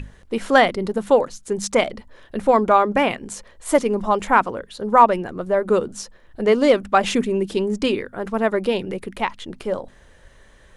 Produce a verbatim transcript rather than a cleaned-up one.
They fled into the forests instead, and formed armed bands, setting upon travellers and robbing them of their goods, and they lived by shooting the king's deer and whatever game they could catch and kill.